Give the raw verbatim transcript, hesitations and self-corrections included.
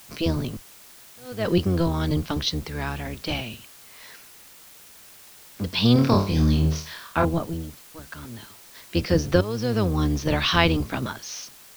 feeling so that we can go on and function throughout our day. The painful feelings are what we need to work on, though, because those are the ones that are hiding from us.